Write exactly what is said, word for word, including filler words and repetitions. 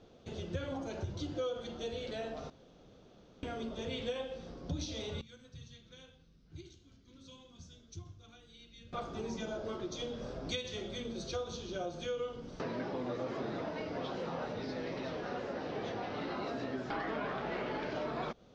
Demokratik kitle örgütleriyle dinamikleriyle bu şehri yönetecekler. Hiç kuşkunuz olmasın, çok daha iyi bir Akdeniz yaratmak için gece gündüz çalışacağız diyorum.